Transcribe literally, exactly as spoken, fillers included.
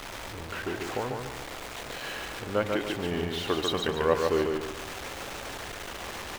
create form. And that gets me sort of something roughly